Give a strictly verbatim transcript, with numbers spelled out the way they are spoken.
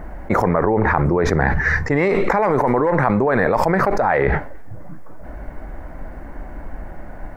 มีคนมาร่วมทำด้วยใช่ไหมทีนี้ถ้าเรามีคนมาร่วมทำด้วยเนี่ยแล้วเขาไม่เข้าใจ